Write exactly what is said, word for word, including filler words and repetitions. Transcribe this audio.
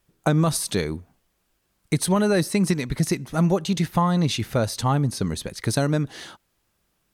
I must do. It's one of those things, isn't it? Because it, and what do you define as your first time in some respects? Because I remember